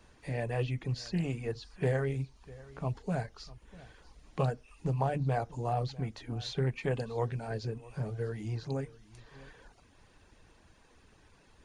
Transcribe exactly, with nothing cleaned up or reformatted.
And as you can see, it's very complex. But the mind map allows me to search it and organize it uh, very easily.